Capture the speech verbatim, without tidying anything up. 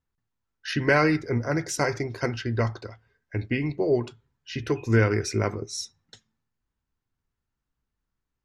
She married an unexciting country doctor, and being bored, she took various lovers.